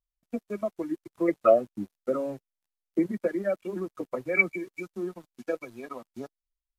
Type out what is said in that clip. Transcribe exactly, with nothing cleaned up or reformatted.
un tema político es fácil, pero invitaría a todos los compañeros. Yo, yo estuvimos escuchando ayer o ayer